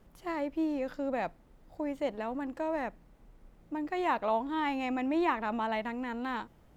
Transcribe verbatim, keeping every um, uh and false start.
ใช่พี่คือแบบคุยเสร็จแล้วมันก็แบบมันก็อยากร้องไห้ไงมันไม่อยากทำอะไรทั้งนั้นน่ะ